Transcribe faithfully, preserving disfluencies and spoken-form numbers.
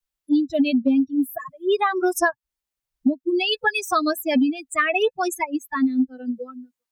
Internet banking साह्रै राम्रो छ। म कुनै पनि समस्या बिनै चाँडै पैसा स्थानान्तरण गर्न